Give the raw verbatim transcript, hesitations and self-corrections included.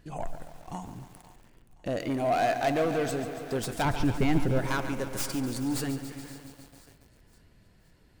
Um, uh, you know, I, I know there's a there's a faction of fans that are happy that this team is losing.